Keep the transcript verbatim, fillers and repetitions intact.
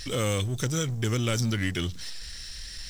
वो कहते हैं devil lies in the detail.